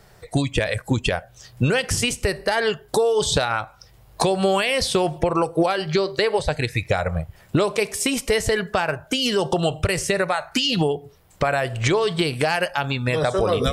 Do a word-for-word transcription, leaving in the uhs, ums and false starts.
Escucha, escucha. No existe tal cosa como eso por lo cual yo debo sacrificarme. Lo que existe es el partido como preservativo para yo llegar a mi meta política.